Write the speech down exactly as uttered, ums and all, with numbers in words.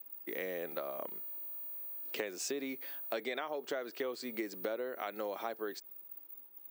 and um, Kansas City. Again, I hope Travis Kelce gets better. I know a hyper